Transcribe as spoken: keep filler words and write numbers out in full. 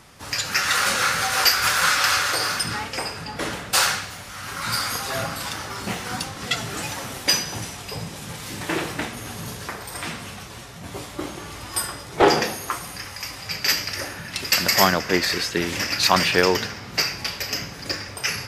And the final piece is the sun shield.